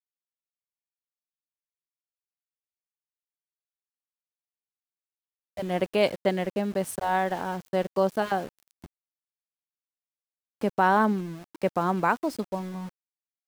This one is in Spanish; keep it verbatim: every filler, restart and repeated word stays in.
Tener que, tener que empezar a hacer cosas que pagan, que pagan bajo, supongo.